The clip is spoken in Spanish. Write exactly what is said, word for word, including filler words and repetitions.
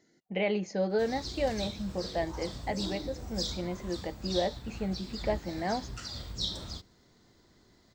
Realizó donaciones importantes a diversas fundaciones educativas y científicas en Austria.